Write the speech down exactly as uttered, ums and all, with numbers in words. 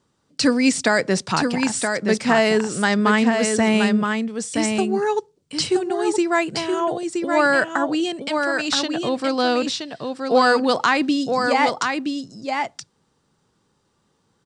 to restart this podcast. To restart this because podcast. my mind because was saying, my mind was saying, is the world Is too noisy right now? Too noisy right or now? Are we in information we in overload? Information overload? Or will I be? Or yet? will I be yet?